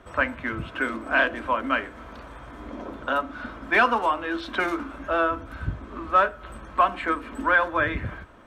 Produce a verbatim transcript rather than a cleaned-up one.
Thank yous to add, if I may. Um, the other one is to uh, that bunch of railway